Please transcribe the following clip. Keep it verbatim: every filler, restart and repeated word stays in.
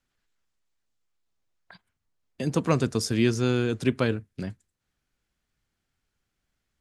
Então pronto, então serias a, a tripeira, né?